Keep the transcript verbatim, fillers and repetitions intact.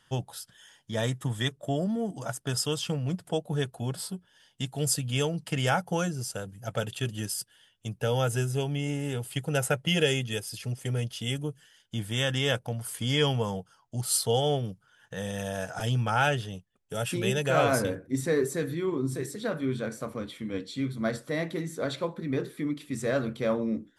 poucos. E aí tu vê como as pessoas tinham muito pouco recurso e conseguiam criar coisas, sabe? A partir disso. Então, às vezes eu me eu fico nessa pira aí de assistir um filme antigo e ver ali é, como filmam, o som, é, a imagem. Eu acho bem Sim, legal, assim. cara. E você viu, não sei se você já viu, já que você tá falando de filme antigos, mas tem aqueles, acho que é o primeiro filme que fizeram, que é um,